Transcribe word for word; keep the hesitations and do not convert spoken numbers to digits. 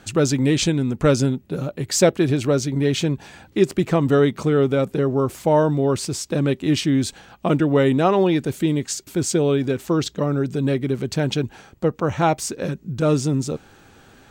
his resignation, and the president uh, accepted his resignation. It's become very clear that there were far more systemic issues underway, not only at the Phoenix facility that first garnered the negative attention, but perhaps at dozens of